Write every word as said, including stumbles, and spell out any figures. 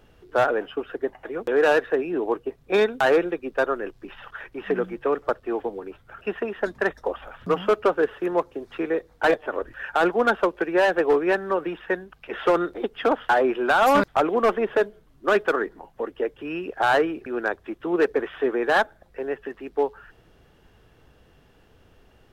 del subsecretario deberá haber seguido, porque él a él le quitaron el piso y se lo quitó el Partido Comunista. Aquí se dicen tres cosas. Nosotros decimos que en Chile hay terrorismo. Algunas autoridades de gobierno dicen que son hechos aislados. Algunos dicen no hay terrorismo, porque aquí hay una actitud de perseverar en este tipo